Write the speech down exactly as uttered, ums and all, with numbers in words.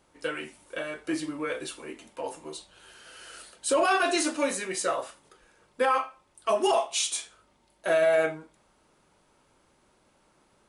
very uh, busy with work this week, both of us. So why am I disappointed in myself? Now, I watched um,